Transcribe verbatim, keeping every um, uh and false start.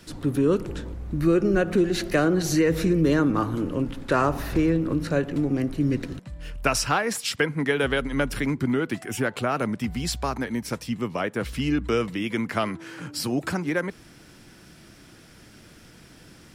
bewirkt, würden natürlich gerne sehr viel mehr machen. Und da fehlen uns halt im Moment die Mittel. Das heißt, Spendengelder werden immer dringend benötigt. Ist ja klar, damit die Wiesbadener Initiative weiter viel bewegen kann. So kann jeder mit